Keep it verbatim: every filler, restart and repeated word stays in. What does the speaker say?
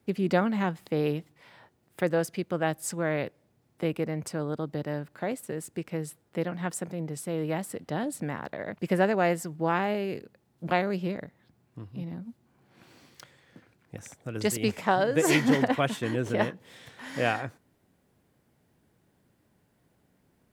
if you don't have faith, for those people, that's where it, they get into a little bit of crisis because they don't have something to say, yes, it does matter. Because otherwise, why why are we here? Mm-hmm. You know? Yes, that is Just the, because? the age-old question, isn't yeah. it? Yeah.